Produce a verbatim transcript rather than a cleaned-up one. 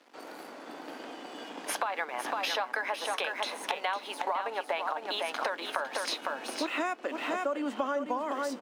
Spider-Man. Spider-Man. Shocker has Shocker escaped, has escaped, and now he's and robbing now he's a bank on East thirty-first. What happened? What happened? I thought he was behind bars.